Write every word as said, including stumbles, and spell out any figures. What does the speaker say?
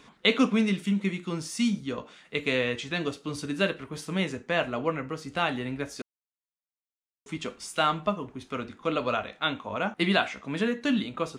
Ecco quindi il film che vi consiglio e che ci tengo a sponsorizzare per questo mese per la Warner Bros. Italia. Ringrazio l'ufficio stampa con cui spero di collaborare ancora e vi lascio, come già detto, il link qua sotto